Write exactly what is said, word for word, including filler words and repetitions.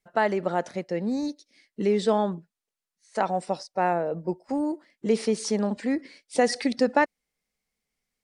Pas les bras très toniques, les jambes, ça renforce pas, heu, beaucoup, les fessiers non plus, ça sculpte pas